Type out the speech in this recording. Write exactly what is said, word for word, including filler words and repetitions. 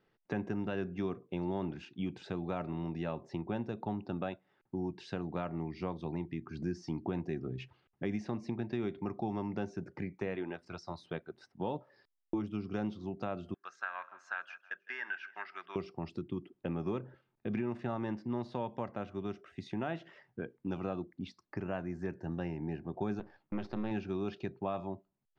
tanto a medalha de ouro em Londres e o terceiro lugar no Mundial de cinquenta, como também o terceiro lugar nos Jogos Olímpicos de cinquenta e dois. A edição de cinquenta e oito marcou uma mudança de critério na Federação Sueca de Futebol, depois dos grandes resultados do passado alcançados apenas com jogadores com estatuto amador. Abriram finalmente não só a porta a jogadores profissionais, na verdade isto quererá dizer também a mesma coisa, mas também a jogadores que atuavam